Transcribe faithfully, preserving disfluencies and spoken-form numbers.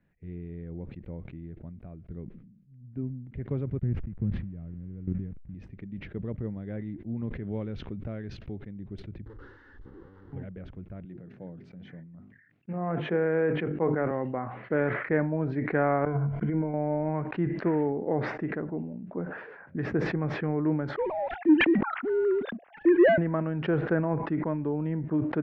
e walkie-talkie e quant'altro, do- che cosa potresti consigliarmi a livello di artisti? Che dici che proprio magari uno che vuole ascoltare spoken di questo tipo dovrebbe ascoltarli per forza, insomma. No, c'è, c'è poca roba, perché musica primo acchito ostica comunque, gli stessi massimo volume su- animano in certe notti quando un input